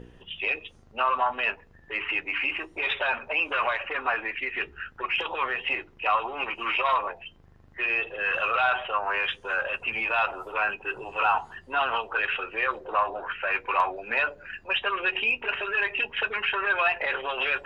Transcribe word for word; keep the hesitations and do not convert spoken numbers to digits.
existentes. Normalmente tem sido difícil. Este ano ainda vai ser mais difícil, porque estou convencido que alguns dos jovens que uh, abraçam esta atividade durante o verão não vão querer fazê-lo por algum receio, por algum medo, mas estamos aqui para fazer aquilo que sabemos fazer bem, é resolver